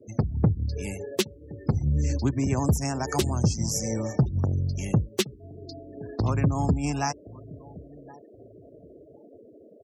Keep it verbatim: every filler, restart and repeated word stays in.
Yeah. We be on ten like I'm one shit zero. Yeah. Holding on me like